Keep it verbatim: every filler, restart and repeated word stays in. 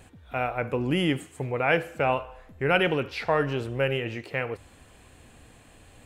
uh, I believe from what I felt, you're not able to charge as many as you can with